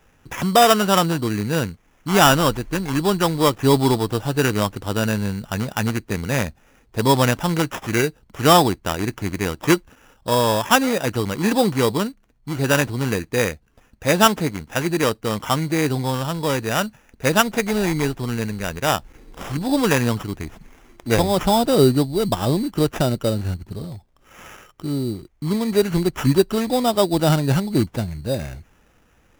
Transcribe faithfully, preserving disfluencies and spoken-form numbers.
반발하는 사람들 논리는 이 안은 어쨌든 일본 정부와 기업으로부터 사죄를 명확히 받아내는 안이 아니기 때문에 대법원의 판결 취지를 부정하고 있다. 이렇게 얘기를 해요. 즉, 어, 한일, 아니, 잠깐만, 일본 기업은 이 재단에 돈을 낼 때 배상 책임, 자기들이 어떤 강제에 동원을 한 거에 대한 배상 책임의 의미에서 돈을 내는 게 아니라 기부금을 내는 형식으로 돼 있습니다. 네. 청와, 청와대 의료부의 마음이 그렇지 않을까라는 생각이 들어요. 그, 이 문제를 좀 더 길게 끌고 나가고자 하는 게 한국의 입장인데,